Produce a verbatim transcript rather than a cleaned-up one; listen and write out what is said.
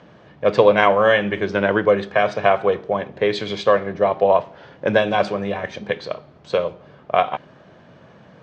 you know, till an hour in, because then everybody's past the halfway point. Pacers are starting to drop off, and then that's when the action picks up. So uh,